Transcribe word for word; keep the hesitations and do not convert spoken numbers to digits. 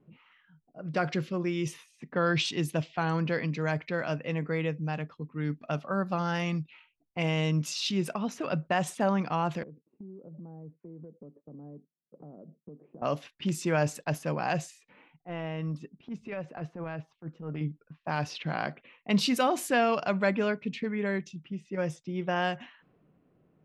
Doctor Felice Gersh is the founder and director of Integrative Medical Group of Irvine, and she is also a best-selling author of two of my favorite books on my uh, bookshelf, P C O S S O S and P C O S S O S Fertility Fast Track. And she's also a regular contributor to P C O S Diva.